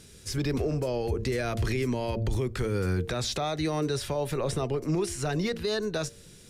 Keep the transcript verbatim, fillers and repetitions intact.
Mit dem Umbau der Bremer Brücke. Das Stadion des VfL Osnabrück muss saniert werden. Das